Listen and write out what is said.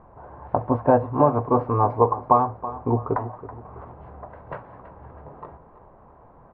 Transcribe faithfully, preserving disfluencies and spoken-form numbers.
отпускать. Можно просто на слог по губкой.